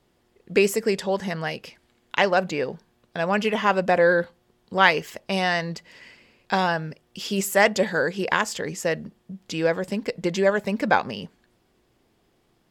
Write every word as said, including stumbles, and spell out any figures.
basically told him, like, I loved you and I wanted you to have a better life. And um, he said to her, he asked her, he said, do you ever think, did you ever think about me?